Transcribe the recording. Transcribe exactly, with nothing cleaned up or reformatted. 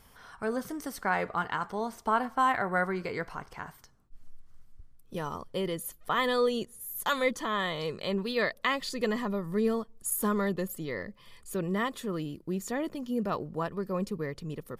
Or listen and subscribe on Apple, Spotify, or wherever you get your podcast. Y'all, it is finally summertime, and we are actually going to have a real summer this year. So naturally, we've started thinking about what we're going to wear to meet up for